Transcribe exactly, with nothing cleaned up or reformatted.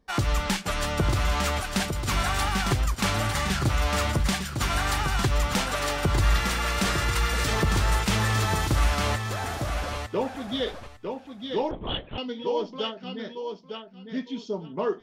Don't forget, don't forget, go to black comic lords dot net. Get you some merch.